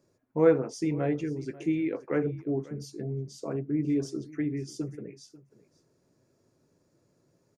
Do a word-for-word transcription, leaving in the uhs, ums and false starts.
However, C major was a key of great importance in Sibelius's previous symphonies.